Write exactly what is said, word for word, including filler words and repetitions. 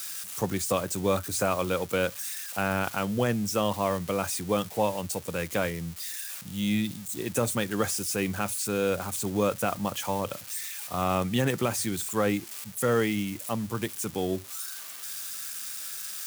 probably started to work us out a little bit. Uh, and when Zaha and Bolasie weren't quite on top of their game, you it does make the rest of the team have to have to work that much harder. Um, Yannick Bolasie was great, very unpredictable.